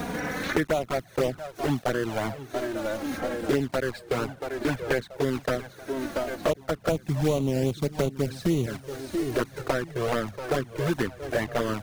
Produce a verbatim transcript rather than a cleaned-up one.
Pitää katsoa ympärilleen, ympäristöä, yhteiskuntaa, ottaa kaikki huomioon ja sopeutua siihen, että kaikilla on kaikki hyvin, eikä vaan